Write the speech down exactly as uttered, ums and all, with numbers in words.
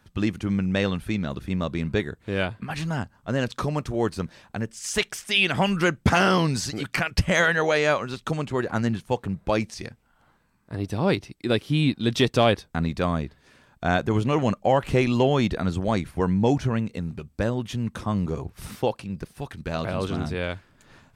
believe it to have been male and female, the female being bigger. Yeah. Imagine that. And then it's coming towards them, and it's sixteen hundred pounds, and you can't tear your way out, and it's just coming towards you, and then it fucking bites you. And he died. Like, he legit died. And he died. Uh, there was another one. R K Lloyd and his wife were motoring in the Belgian Congo. Fucking, the fucking Belgians, Belgians, man. yeah.